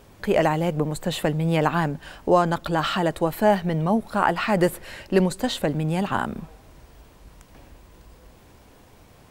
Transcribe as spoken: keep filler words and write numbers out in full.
العلاج بمستشفى المنيا العام ونقل حالة وفاة من موقع الحادث لمستشفى المنيا العام.